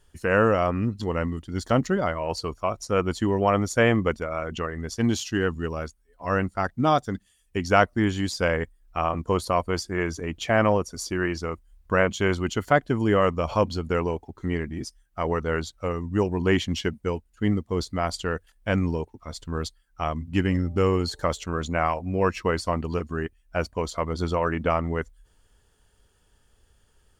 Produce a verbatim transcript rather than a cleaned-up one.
fair, um, when I moved to this country, I also thought uh, the two were one and the same, but uh, joining this industry, I've realized they are in fact not. And exactly as you say, um, Post Office is a channel. It's a series of branches, which effectively are the hubs of their local communities, uh, where there's a real relationship built between the postmaster and the local customers, um, giving those customers now more choice on delivery, as Post Office has already done with